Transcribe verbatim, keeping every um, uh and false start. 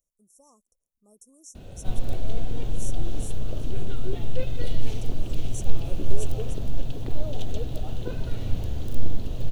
In fact, my tuition was